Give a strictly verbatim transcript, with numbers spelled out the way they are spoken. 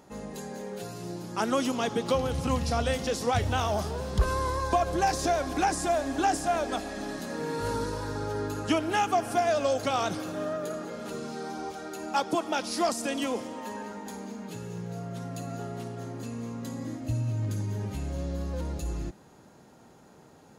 I know you might be going through challenges right now, but bless him, bless him, bless him. You never fail, oh God. I put my trust in you.